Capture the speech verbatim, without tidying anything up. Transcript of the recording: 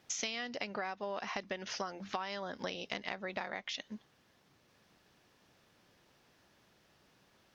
Sand and gravel had been flung violently in every direction.